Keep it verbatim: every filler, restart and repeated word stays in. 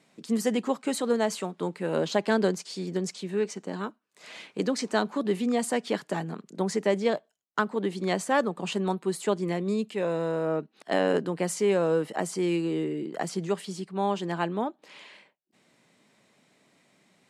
et qui ne faisait des cours que sur donation. Donc, euh, chacun donne ce qu'il donne ce qu'il veut, et cetera. Et donc, c'était un cours de Vinyasa Kirtan. Donc, c'est-à-dire un cours de Vinyasa, donc enchaînement de postures dynamiques, euh, euh, donc assez, euh, assez, assez dur physiquement, généralement.